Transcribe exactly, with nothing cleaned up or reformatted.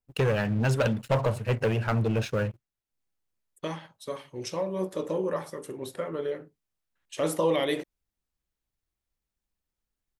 كده يعني الناس بقت بتفكر في الحتة دي الحمد لله شوية. صح صح، وإن شاء الله التطور أحسن في المستقبل يعني. مش عايز أطول عليك.